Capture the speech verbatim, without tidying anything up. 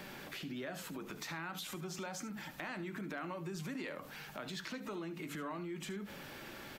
P D F with the tabs for this lesson, and you can download this video. Uh, just click the link if you're on YouTube.